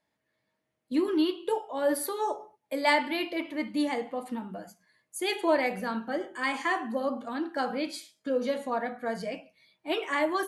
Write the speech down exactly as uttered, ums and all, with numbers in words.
You need to also elaborate it with the help of numbers. Say, for example, I have worked on coverage closure for a project and I was